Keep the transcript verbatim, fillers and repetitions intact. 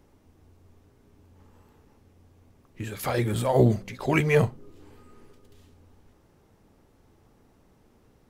Diese feige Sau, die hol ich mir.